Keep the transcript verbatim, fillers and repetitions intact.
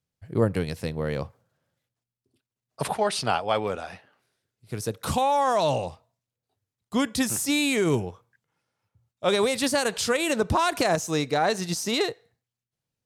You weren't doing a thing, were you? Of course not. Why would I? You could have said, Carl, good to see you. Okay, we just had a trade in the podcast league, guys. Did you see it?